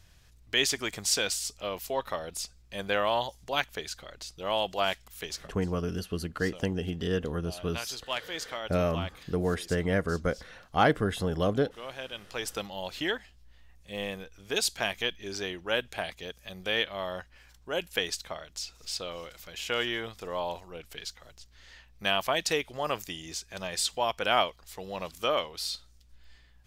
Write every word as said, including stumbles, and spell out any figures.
basically consists of four cards, and they're all black face cards. They're all black face cards. Between whether this was a great so, thing that he did or this uh, was not just black face cards, um, black the worst thing cards. ever, but I personally loved it. We'll go ahead and place them all here. And this packet is a red packet, and they are red-faced cards. So if I show you, they're all red-faced cards. Now if I take one of these and I swap it out for one of those,